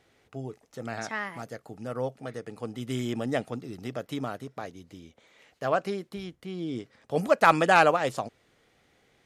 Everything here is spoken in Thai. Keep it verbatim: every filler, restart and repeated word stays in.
พูดใช่ไหมฮะมาจากขุมนรกไม่ได้เป็นคนดีๆเหมือนอย่างคนอื่นที่ที่มาที่ไปดีๆแต่ว่าที่ที่ที่ผมก็จำไม่ได้แล้วว่าไอ้สอง